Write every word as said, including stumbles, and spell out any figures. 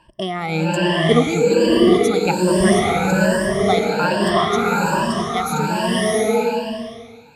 And it'll be really cool to like get her perspective. Like I was watching her content yesterday